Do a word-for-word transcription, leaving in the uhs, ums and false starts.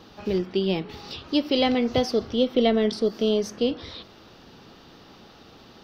मिलती है। ये फिलामेंटस होती है, फिलामेंट्स होते हैं इसके।